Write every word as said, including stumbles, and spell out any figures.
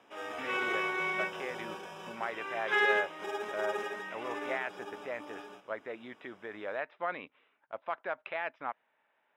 maybe a, a kid who, who might have had uh, uh, a little gas at the dentist, like that YouTube video. That's funny. A fucked up cat's not